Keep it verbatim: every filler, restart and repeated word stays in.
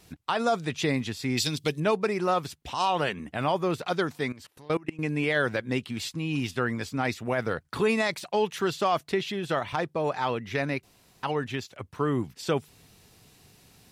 I love the change of seasons, but nobody loves pollen and all those other things floating in the air that make you sneeze during this nice weather. Kleenex Ultra Soft Tissues are hypoallergenic, allergist approved. So